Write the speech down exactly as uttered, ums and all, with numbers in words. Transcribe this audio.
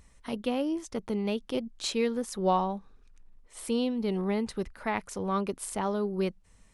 I gazed at the naked, cheerless wall, seamed and rent with cracks along its sallow width.